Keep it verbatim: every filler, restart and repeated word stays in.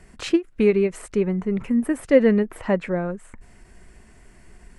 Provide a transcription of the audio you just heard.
The chief beauty of Steventon consisted in its hedgerows.